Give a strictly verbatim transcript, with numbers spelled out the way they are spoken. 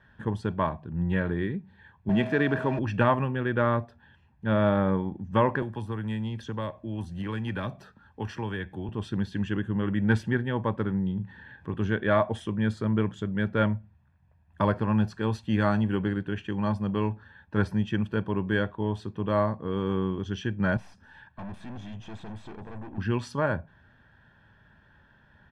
bychom se bát měli. U některých bychom už dávno měli dát velké upozornění třeba u sdílení dat o člověku. To si myslím, že bychom měli být nesmírně opatrní, protože já osobně jsem byl předmětem elektronického stíhání v době, kdy to ještě u nás nebyl trestný čin v té podobě, jako se to dá e, řešit dnes. A musím říct, že jsem si opravdu užil své.